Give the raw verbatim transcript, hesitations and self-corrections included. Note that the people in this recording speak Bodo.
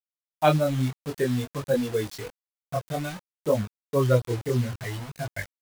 आं आंनि हटेलनि खथानि बायजोआव थाबथाना दं दरजाखौ खेवनो हायैनि थाखाय।